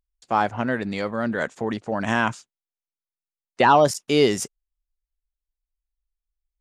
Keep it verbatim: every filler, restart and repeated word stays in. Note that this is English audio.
five hundred and the over-under at forty-four and a half. Dallas is